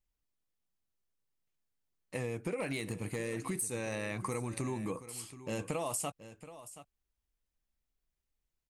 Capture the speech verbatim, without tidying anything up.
Eh, per ora niente, perché il quiz è ancora molto lungo. Eh, però sappi